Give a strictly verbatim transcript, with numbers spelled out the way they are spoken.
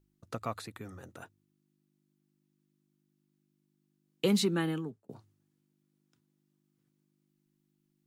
kaksikymmentä. Ensimmäinen luku.